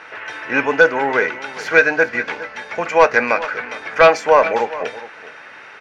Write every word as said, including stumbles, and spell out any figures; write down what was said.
일본 대 노르웨이, 스웨덴 대 미국, 호주와 덴마크, 프랑스와 모로코.